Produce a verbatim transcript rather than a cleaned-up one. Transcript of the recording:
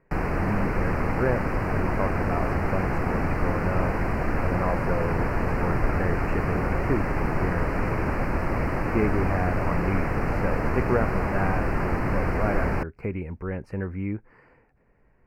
Rip, we talked about some bunch of things going up, and then also as far as the shipping to here gig we had on YouTube. So stick around for that. Right after Katie and Brent's interview.